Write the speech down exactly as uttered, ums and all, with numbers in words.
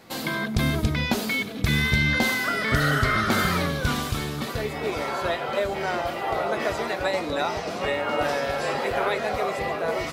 È una, un'occasione bella per, per trovare tanti amici chitarristi.